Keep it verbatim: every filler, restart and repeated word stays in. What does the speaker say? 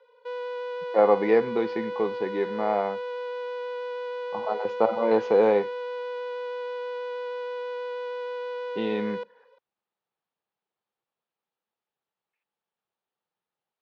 perdiendo y sin conseguir nada. Ojalá esta vez se dé. Y